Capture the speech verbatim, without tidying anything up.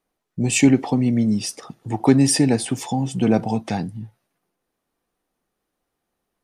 Monsieur le Premier ministre, vous connaissez la souffrance de la Bretagne.